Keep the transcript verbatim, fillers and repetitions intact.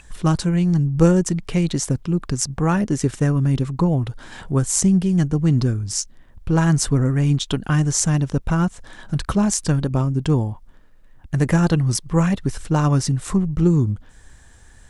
fluttering, and birds in cages that looked as bright as if they were made of gold were singing at the windows. Plants were arranged on either side of the path and clustered about the door, and the garden was bright with flowers in full bloom.